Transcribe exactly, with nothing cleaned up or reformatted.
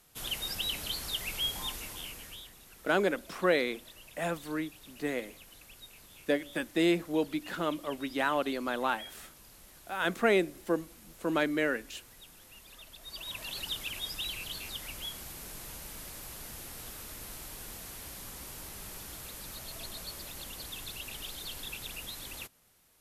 But I'm going to pray every day that, that they will become a reality in my life. I'm praying for, for my marriage.